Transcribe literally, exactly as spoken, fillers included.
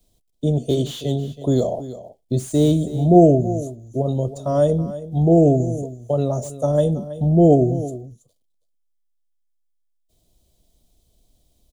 in Haitian Creole. You say move one more time, move one last time, move.